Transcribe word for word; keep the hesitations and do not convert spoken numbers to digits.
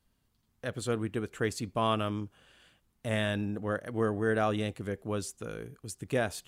episode we did with Tracy Bonham, and where where Weird Al Yankovic was the was the guest.